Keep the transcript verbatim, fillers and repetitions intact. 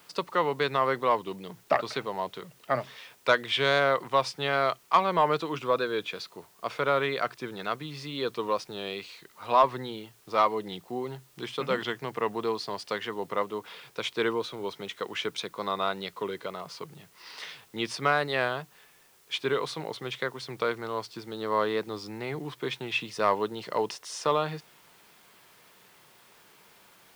Stopka objednávek byla v dubnu, tak. To si pamatuju. Ano. Takže vlastně, ale máme to už dva devět Česku. A Ferrari aktivně nabízí, je to vlastně jejich hlavní závodní kůň, když to mm-hmm. tak řeknu, pro budoucnost, takže opravdu ta čtyři osm osm už je překonaná několikanásobně. Nicméně, čtyři osm osm, jak už jsem tady v minulosti zmiňoval, je jedno z nejúspěšnějších závodních aut celé historie.